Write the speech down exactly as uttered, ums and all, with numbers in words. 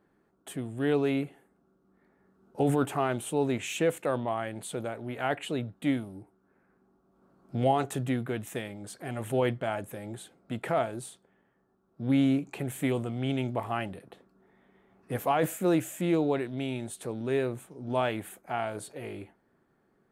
to really, over time, slowly shift our mind so that we actually do want to do good things and avoid bad things because we can feel the meaning behind it. If I really feel what it means to live life as a